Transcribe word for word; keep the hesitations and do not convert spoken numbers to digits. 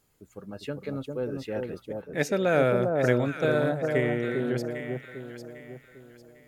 Información, ¿qué nos puedes decir al respecto? Esa es la pregunta que yo